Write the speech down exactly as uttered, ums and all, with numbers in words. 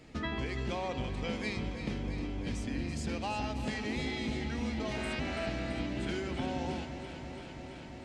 Et quand notre vie ici sera finie, nous danserons